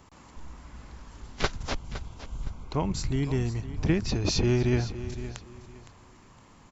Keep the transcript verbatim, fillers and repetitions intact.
дом с лилиями третья серия